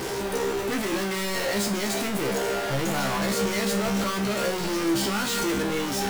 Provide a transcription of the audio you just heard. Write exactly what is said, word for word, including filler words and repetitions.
Quý vị đang nghe ét bê ét tiếng Việt. Hãy vào ét bê ét chấm com.au slash Vietnamese